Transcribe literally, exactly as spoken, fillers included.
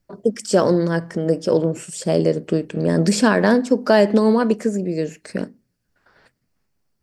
Baktıkça onun hakkındaki olumsuz şeyleri duydum. Yani dışarıdan çok gayet normal bir kız gibi gözüküyor.